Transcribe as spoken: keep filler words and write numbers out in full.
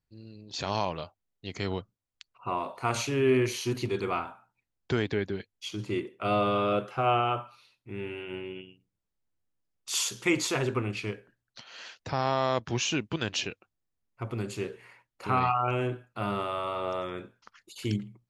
嗯，想好了，你可以问。好，它是实体的，对吧？对对对，实体，呃，它嗯，吃可以吃还是不能吃？它不是不能吃。它不能吃。它对，呃体